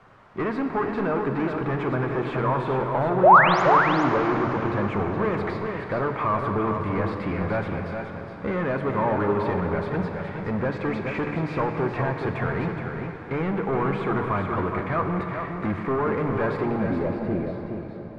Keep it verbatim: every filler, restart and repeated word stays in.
It is important to note that these potential benefits should also always be carefully weighed with the potential risks that are possible with D S T investments. And as with all real estate investments, investors should consult their tax attorney and or certified public accountant before investing in D S Ts.